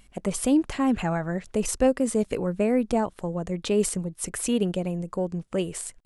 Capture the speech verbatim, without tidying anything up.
At the same time, however, they spoke as if it were very doubtful whether Jason would succeed in getting the Golden Fleece.